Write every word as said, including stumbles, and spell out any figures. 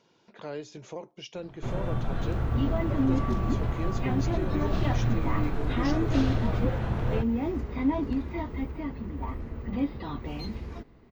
Kreis den Fortbestand gefördert hatte, hat das Bundesverkehrsministerium die Stilllegung beschlossen.